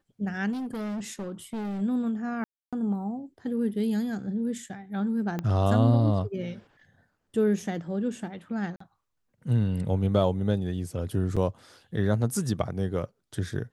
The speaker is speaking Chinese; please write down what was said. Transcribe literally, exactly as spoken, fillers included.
拿那个手去弄弄它耳上的毛，它就会觉得痒痒的，它就会甩，然后就会把脏东西啊，给，就是甩头就甩出来了。嗯，我明白，我明白你的意思了，就是说，诶让他自己把那个就是